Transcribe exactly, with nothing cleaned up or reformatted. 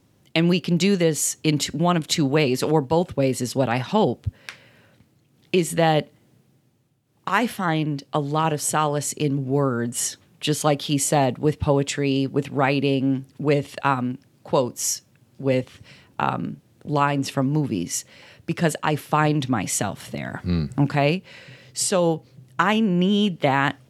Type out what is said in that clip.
And we can do this in one of two ways, or both ways is what I hope, is that I find a lot of solace in words, just like he said, with poetry, with writing, with um, quotes, with um, lines from movies, because I find myself there, mm. okay? So I need that